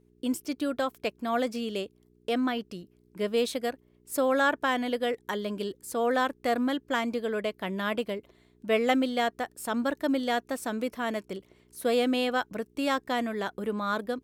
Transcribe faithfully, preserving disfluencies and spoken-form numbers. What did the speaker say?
institute of ടെക്നോളജിയിലെ (MIT) ഗവേഷകർ solar പാനലുകൾ അല്ലെങ്കിൽ സോളാർ തെർമൽ പ്ലാന്റുകളുടെ കണ്ണാടികൾ വെള്ളമില്ലാത്ത, സമ്പർക്കമില്ലാത്ത സംവിധാനത്തിൽ സ്വയമേവ വൃത്തിയാക്കാനുള്ള ഒരു മാർഗ്ഗം